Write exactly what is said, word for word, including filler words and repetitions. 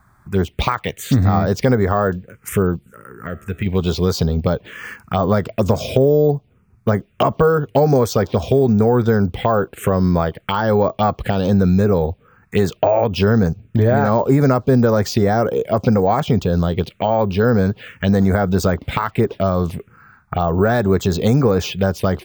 there's pockets. Mm-hmm. Uh, it's going to be hard for our, the people just listening, but uh, like the whole like upper, almost like the whole northern part from like Iowa up kind of in the middle is all German. Yeah. You know, even up into like Seattle, up into Washington, like it's all German. And then you have this like pocket of uh, red, which is English. That's like